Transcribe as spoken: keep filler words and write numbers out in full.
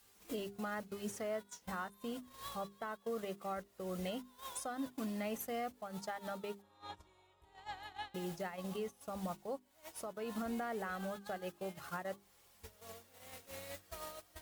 एकमा दुई सय छ्यासी हप्ताको रेकर्ड तोड्ने सन् उन्नाइस सय पन्चानब्बे ले जाएंगे सम्मको सबैभन्दा लामो चलेको भारत